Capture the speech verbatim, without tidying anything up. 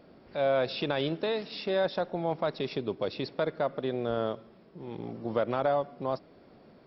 Și înainte și așa cum vom face și după. Și sper ca prin guvernarea noastră